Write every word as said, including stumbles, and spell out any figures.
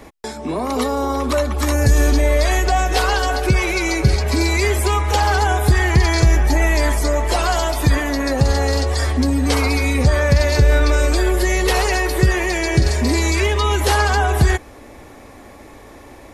मोहब्बत ने दगा की थी सो काफिर थे सो काफिर है मिली है मंजिले फिर भी मुसाफिर।